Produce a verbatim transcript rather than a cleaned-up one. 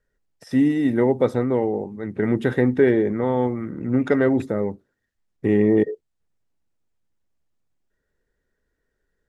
Sí, y luego pasando entre mucha gente, no, nunca me ha gustado. Eh,